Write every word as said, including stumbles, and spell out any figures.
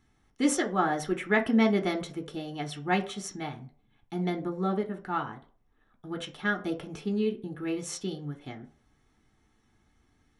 This it was which recommended them to the king as righteous men, and men beloved of God, on which account they continued in great esteem with him.